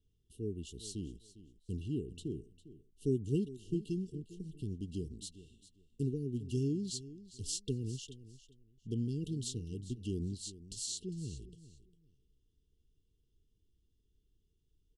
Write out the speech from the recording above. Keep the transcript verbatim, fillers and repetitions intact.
For we shall see, and hear too, for a great creaking and cracking begins, and while we gaze, astonished, the mountainside begins to slide.